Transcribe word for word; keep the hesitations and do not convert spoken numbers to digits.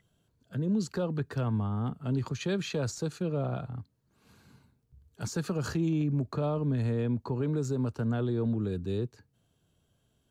אני מוזכר בכמה, אני חושב שהספר ה... הספר הכי מוכר מהם, קוראים לזה מתנה ליום הולדת.